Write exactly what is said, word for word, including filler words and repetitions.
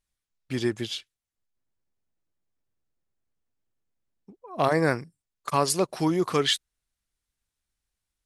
Birebir. Aynen. Kazla kuğuyu karış